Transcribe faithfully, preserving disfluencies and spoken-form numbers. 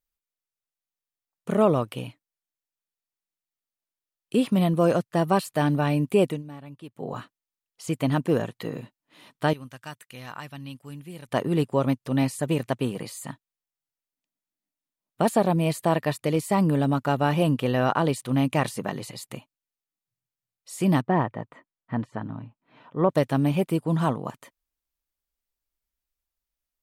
Prologi. Ihminen voi ottaa vastaan vain tietyn määrän kipua. Sitten hän pyörtyy. Tajunta katkeaa aivan niin kuin virta ylikuormittuneessa virtapiirissä. Vasaramies tarkasteli sängyllä makaavaa henkilöä alistuneen kärsivällisesti. Sinä päätät, hän sanoi. Lopetamme heti kun haluat.